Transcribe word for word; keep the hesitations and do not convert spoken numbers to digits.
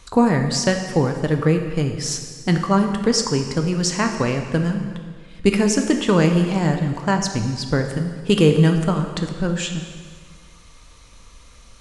Squire set forth at a great pace, and climbed briskly till he was halfway up the mount. Because of the joy he had in clasping Miss Burthon, he gave no thought to the potion.